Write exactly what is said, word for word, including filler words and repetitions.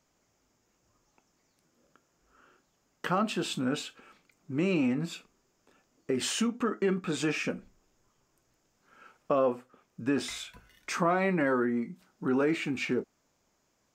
Consciousness means a superimposition of this trinary relationship